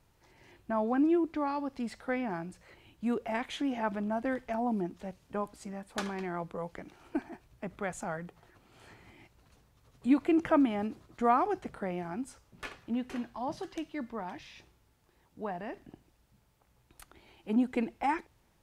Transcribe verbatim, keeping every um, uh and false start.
Now when you draw with these crayons, you actually have another element that, oh, see, that's why mine are all broken. I press hard. You can come in, draw with the crayons, and you can also take your brush, wet it, and you can act